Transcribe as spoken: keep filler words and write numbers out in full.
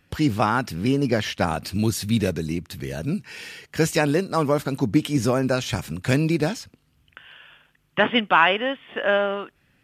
Privat, weniger Staat muss wiederbelebt werden. Christian Lindner und Wolfgang Kubicki sollen das schaffen. Können die das? Das sind beides äh